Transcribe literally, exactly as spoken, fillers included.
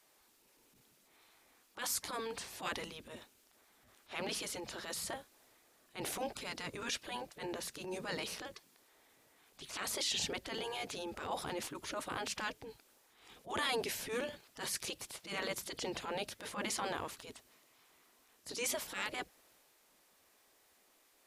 Was kommt vor der Liebe? Heimliches Interesse? Ein Funke, der überspringt, wenn das Gegenüber lächelt? Die klassischen Schmetterlinge, die im Bauch eine Flugshow veranstalten? Oder ein Gefühl, das kickt wie der letzte Gin Tonic, bevor die Sonne aufgeht? Zu dieser Frage